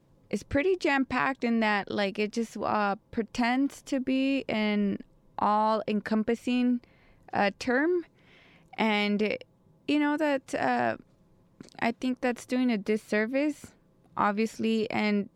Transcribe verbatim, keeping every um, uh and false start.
It's pretty jam-packed in that, like, it just uh, pretends to be an all-encompassing uh, term. And, you know, that uh, I think that's doing a disservice, obviously. And